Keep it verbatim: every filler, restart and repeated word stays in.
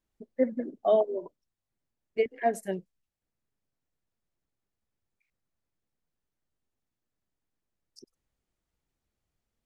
بتفضل- اه للأسف.